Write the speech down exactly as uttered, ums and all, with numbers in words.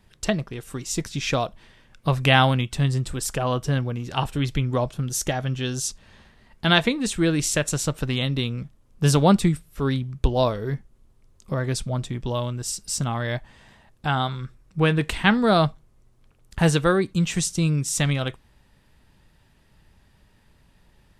technically a three sixty shot of Gawain who turns into a skeleton when he's after he's been robbed from the scavengers. And I think this really sets us up for the ending. There's a one, two, three blow, or I guess one, two blow in this scenario, um, where the camera has a very interesting semiotic.